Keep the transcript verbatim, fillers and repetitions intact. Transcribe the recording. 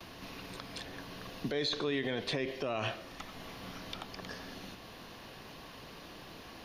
Basically, you're going to take the